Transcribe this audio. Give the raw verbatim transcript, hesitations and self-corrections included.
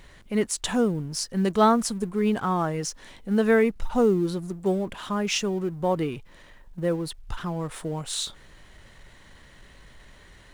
in its tones, in the glance of the green eyes, in the very pose of the gaunt, high-shouldered body, there was power force.